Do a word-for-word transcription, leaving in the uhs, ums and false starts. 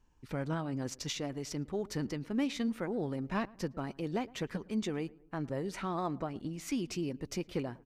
for allowing us to share this important information for all impacted by electrical injury and those harmed by E C T in particular.